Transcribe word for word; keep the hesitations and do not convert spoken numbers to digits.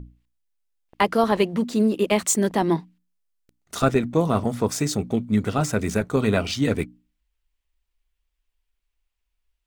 Accords avec Booking et Hertz notamment. Travelport a renforcé son contenu grâce à des accords élargis avec